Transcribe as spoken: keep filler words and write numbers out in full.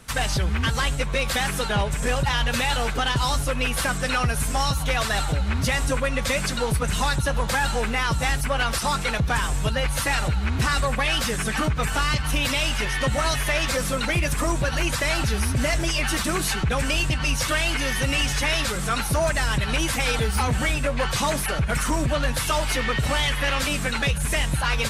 Special. I like the big vessel though, built out of metal, but I also need something on a small scale level. Gentle individuals with hearts of a rebel, now that's what I'm talking about. Well, let's settle. Power Rangers, a group of five teenagers, the world saviors when Rita's crew release dangers. Let me introduce you, don't need to be strangers in these chambers. I'm Zordon and these haters are reader or poster. A crew will insult you with plans that don't even make sense. I